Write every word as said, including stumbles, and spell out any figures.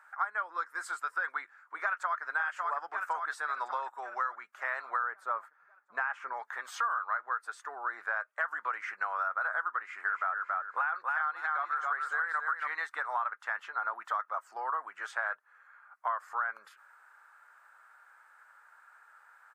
I know, look, this is the thing. We we got to talk at the national level, but focus in on the local where we can, where it's of national concern, right? Where it's a story that everybody should know about, everybody should hear about. about. Loudoun County, the governor's race there, you know, Virginia's getting a lot of attention. I know we talked about Florida. We just had our friend